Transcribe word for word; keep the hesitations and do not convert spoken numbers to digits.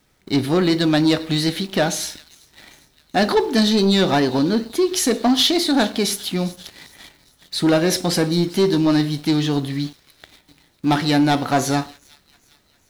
et voler de manière plus efficace. Un groupe d'ingénieurs aéronautiques s'est penché sur la question, sous la responsabilité de mon invité aujourd'hui, Mariana Braza.